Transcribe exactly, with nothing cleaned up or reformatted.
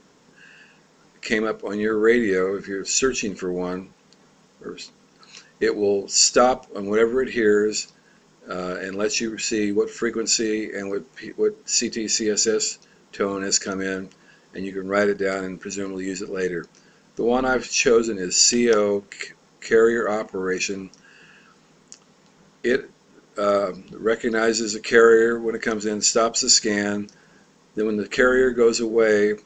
came up on your radio, if you're searching for one, or it will stop on whatever it hears uh, and let you see what frequency and what, what C T C S S tone has come in, and you can write it down and presumably use it later. The one I've chosen is C O, Carrier Operation. It uh, recognizes a carrier when it comes in, stops the scan. Then when the carrier goes away,